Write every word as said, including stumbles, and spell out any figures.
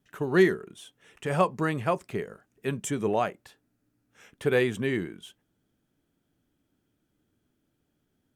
careers to help bring healthcare into the light. Today's news.